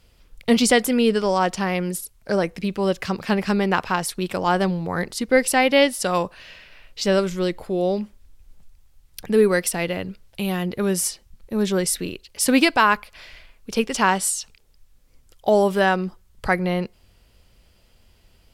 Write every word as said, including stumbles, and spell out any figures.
And she said to me that a lot of times, or like the people that come kind of come in that past week, a lot of them weren't super excited. So she said that was really cool that we were excited, and it was it was really sweet. So we get back, we take the test, all of them pregnant.